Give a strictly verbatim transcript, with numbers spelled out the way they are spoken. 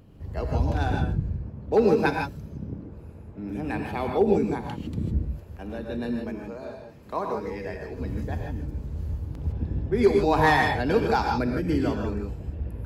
cỡ khoảng bốn mươi phân, ừ, tháng năm sau bốn mươi phân, thành ra cho nên mình có đồ nghề đầy đủ mình mới cắt. Ví dụ mùa hè là nước cạn mình mới đi lòm đường,